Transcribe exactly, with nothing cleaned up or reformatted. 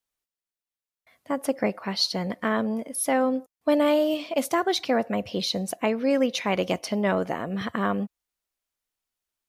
That's a great question. Um, so when I establish care with my patients, I really try to get to know them. Um,